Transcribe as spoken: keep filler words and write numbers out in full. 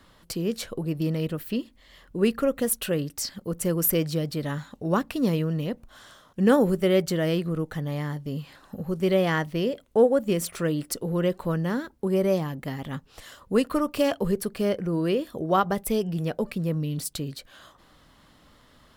Tich ũgĩthiĩ Nairobi, wĩikũrũke straight ũtegũcenjia njĩra. Wakinya U N E P, no ũhũthĩre njĩra ya igũrũ kana ya thĩ. Ũhũthĩre ya thĩ, ũgũthiĩ straight, ũhũre kona, ũgere ya Ngara. Wĩikũrũke ũhĩtũke rũĩ, wambate nginya ũkinye main stage.